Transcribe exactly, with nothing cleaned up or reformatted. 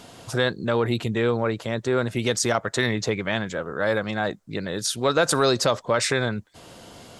confident, know what he can do and what he can't do. And if he gets the opportunity to take advantage of it, right? I mean, I, you know, it's well, that's a really tough question. And